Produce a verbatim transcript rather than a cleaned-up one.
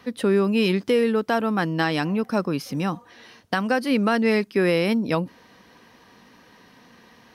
조용히 일대일로 따로 만나 양육하고 있으며 남가주 임마누엘 교회엔 영